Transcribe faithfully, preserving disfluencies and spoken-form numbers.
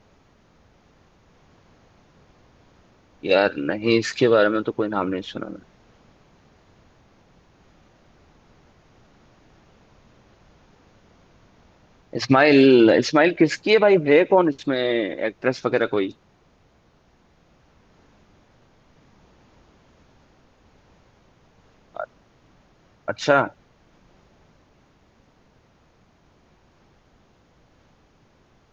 यार नहीं, इसके बारे में तो कोई नाम नहीं सुना मैं। इस्माइल इस्माइल किसकी है भाई? है कौन इसमें एक्ट्रेस वगैरह कोई? अच्छा।